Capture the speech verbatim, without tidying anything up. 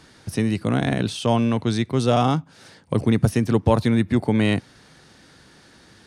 I pazienti dicono eh, il sonno così cos'ha, o alcuni pazienti lo portino di più come